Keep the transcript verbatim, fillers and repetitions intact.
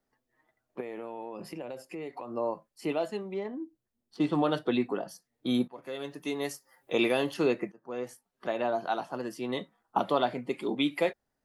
Pero sí, la verdad es que cuando, si lo hacen bien, sí son buenas películas. Y porque obviamente tienes el gancho de que te puedes traer a las, a las salas de cine a toda la gente que ubica